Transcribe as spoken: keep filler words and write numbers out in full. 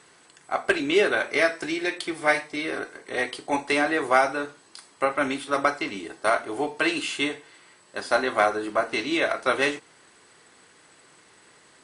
A primeira é a trilha que vai ter, é, que contém a levada propriamente da bateria, tá? Eu vou preencher essa levada de bateria através de